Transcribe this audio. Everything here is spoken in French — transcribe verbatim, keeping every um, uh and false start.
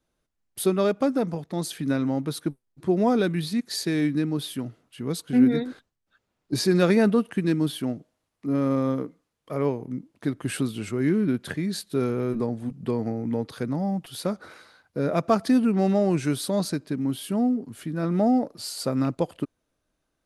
Ça n'aurait pas d'importance finalement, parce que pour moi, la musique, c'est une émotion. Tu vois ce que je veux dire? Mhm. Ce n'est rien d'autre qu'une émotion. Euh, alors, quelque chose de joyeux, de triste, euh, d'envou- d'en- d'entraînant, tout ça. Euh, à partir du moment où je sens cette émotion, finalement, ça n'importe